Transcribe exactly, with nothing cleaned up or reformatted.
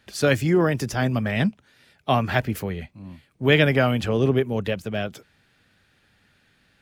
So if you were entertained, my man, I'm happy for you. Mm. We're going to go into a little bit more depth about